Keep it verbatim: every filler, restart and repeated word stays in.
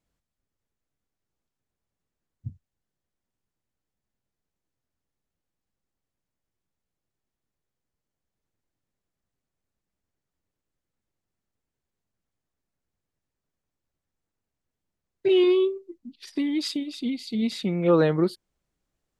Sim, sim, sim, sim, sim, sim, eu lembro.